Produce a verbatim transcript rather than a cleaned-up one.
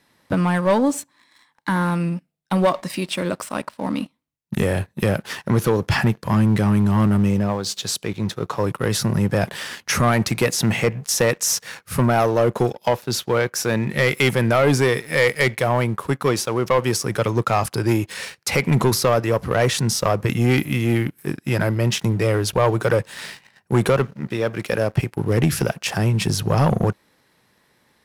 in my roles, um, and what the future looks like for me. Yeah, yeah. And with all the panic buying going on, I mean, I was just speaking to a colleague recently about trying to get some headsets from our local Officeworks, and even those are, are going quickly. So we've obviously got to look after the technical side, the operations side. But you, you, you know, mentioning there as well, we got to, we got to be able to get our people ready for that change as well.